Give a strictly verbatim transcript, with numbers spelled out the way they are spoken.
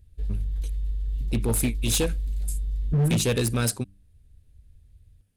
tipo Fisher. Uh-huh. Fisher es más como